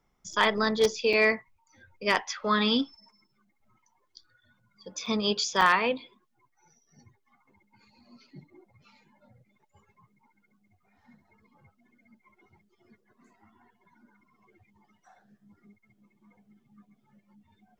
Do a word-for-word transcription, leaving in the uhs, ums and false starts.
Side lunges here, we got twenty, so ten each side.